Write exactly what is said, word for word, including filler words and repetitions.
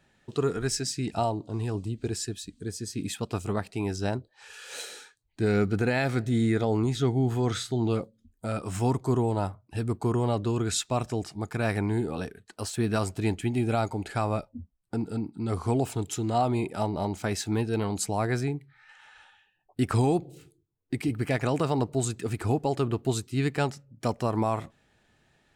recessie aan een heel diepe recessie, recessie is wat de verwachtingen zijn. De bedrijven die er al niet zo goed voor stonden uh, voor corona, hebben corona doorgesparteld, maar krijgen nu, allee, als tweeduizend drieëntwintig eraan komt, gaan we een, een, een golf, een tsunami aan, aan faillissementen en ontslagen zien. Ik hoop, ik, ik bekijk er altijd van de positieve, of ik hoop altijd op de positieve kant dat daar maar